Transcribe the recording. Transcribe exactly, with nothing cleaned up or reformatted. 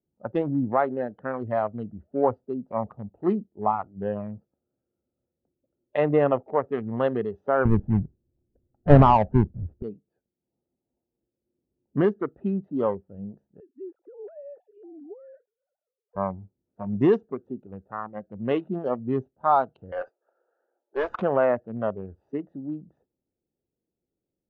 I think we right now currently have maybe four states on complete lockdowns. And then, of course, there's limited services in all fifty states. Mister P T O thinks that from, from this particular time, at the making of this podcast, this can last another six weeks